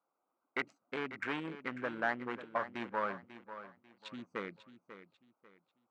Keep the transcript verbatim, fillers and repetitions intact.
It's a dream in the language of the world, she said.